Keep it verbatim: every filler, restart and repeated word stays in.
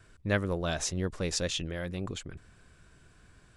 Nevertheless, in your place I should marry the Englishman.